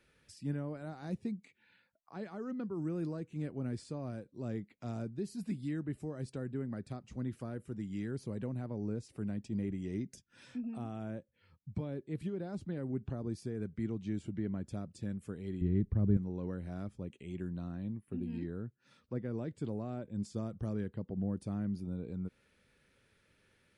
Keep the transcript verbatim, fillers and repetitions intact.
You know, and I think I, I remember really liking it when I saw it. Like, uh, this is the year before I started doing my top twenty-five for the year, so I don't have a list for nineteen eighty-eight. Mm-hmm. Uh, but if you had asked me, I would probably say that Beetlejuice would be in my top ten for eighty-eight, probably in the lower half, like eight or nine for mm-hmm. the year. Like, I liked it a lot and saw it probably a couple more times in the in the.